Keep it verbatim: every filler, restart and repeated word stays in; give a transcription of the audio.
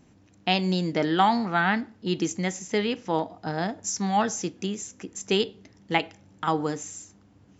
and in the long run it is necessary for a small city state like ours